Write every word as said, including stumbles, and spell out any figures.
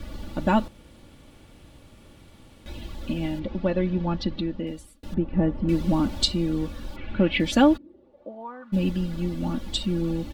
about and whether you want to do this because you want to coach yourself, or maybe you want to